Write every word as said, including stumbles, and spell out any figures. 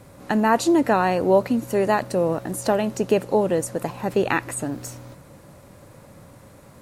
Imagine a guy walking through that door and starting to give orders with a heavy accent.